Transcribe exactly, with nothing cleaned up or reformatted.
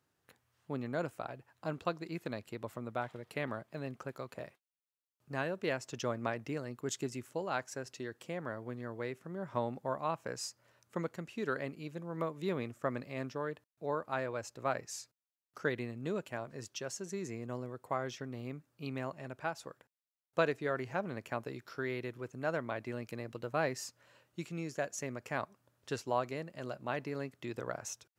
When you're notified, unplug the Ethernet cable from the back of the camera and then click OK. Now you'll be asked to join My D-Link, which gives you full access to your camera when you're away from your home or office, from a computer, and even remote viewing from an Android or iOS device. Creating a new account is just as easy and only requires your name, email, and a password. But if you already have an account that you created with another My D-Link enabled device, you can use that same account. Just log in and let My D-Link do the rest.